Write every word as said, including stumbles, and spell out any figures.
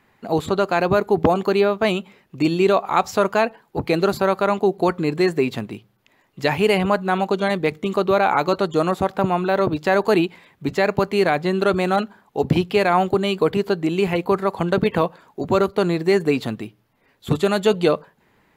औषध कारोबार को बंद करने पर दिल्लीर आप सरकार और केंद्र सरकार को कोर्ट निर्देश देइछंती। जाहिर अहमद नामक जड़े व्यक्ति द्वारा आगत जनस्वार्थ मामलार विचार करी विचारपति राजेंद्र मेनन और भि के राव को नहीं गठित दिल्ली हाइकोर्टर खंडपीठ उपरोक्त निर्देश देइछंती। सूचनायोग्य